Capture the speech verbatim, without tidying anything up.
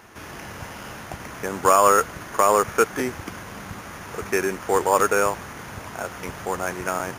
Again, Prowler, Prowler fifty, located in Fort Lauderdale, asking four ninety-nine.